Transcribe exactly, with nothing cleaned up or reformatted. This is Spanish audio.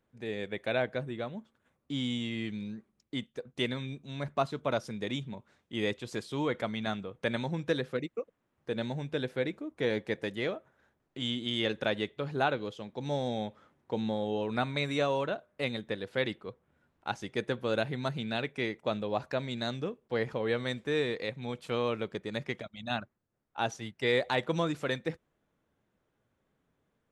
de, de Caracas, digamos, y, y t- tiene un, un espacio para senderismo, y de hecho se sube caminando. Tenemos un teleférico, tenemos un teleférico que, que te lleva, y, y el trayecto es largo, son como, como una media hora en el teleférico. Así que te podrás imaginar que cuando vas caminando, pues obviamente es mucho lo que tienes que caminar. Así que hay como diferentes